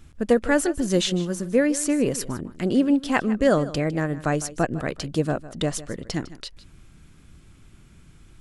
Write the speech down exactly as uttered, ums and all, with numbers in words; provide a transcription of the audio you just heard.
But their present position was a very serious one, and even Captain Bill dared not advise Button-Bright to give up the desperate attempt.